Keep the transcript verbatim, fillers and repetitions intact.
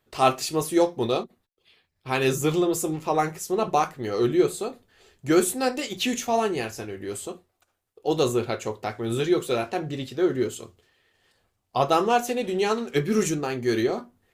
Tartışması yok bunun. Hani zırhlı mısın falan kısmına bakmıyor. Ölüyorsun. Göğsünden de iki üç falan yersen ölüyorsun. O da zırha çok takmıyor. Zırh yoksa zaten bir ikide ölüyorsun. Adamlar seni dünyanın öbür ucundan görüyor.